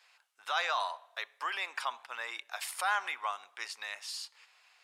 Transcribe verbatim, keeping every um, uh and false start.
They are a brilliant company, a family-run business.